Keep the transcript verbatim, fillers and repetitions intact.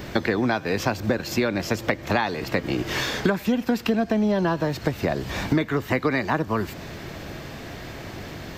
que una de esas versiones espectrales de mí. Lo cierto es que no tenía nada especial. Me crucé con el árbol